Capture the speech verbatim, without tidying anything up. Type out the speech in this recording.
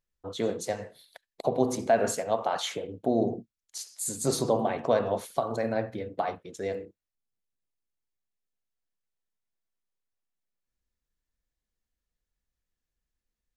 就很像迫不及待的想要把全部纸质书都买过来，然后放在那边摆给这样。